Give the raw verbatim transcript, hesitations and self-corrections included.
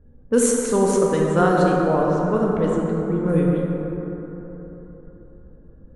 This source of anxiety was, when present, removed.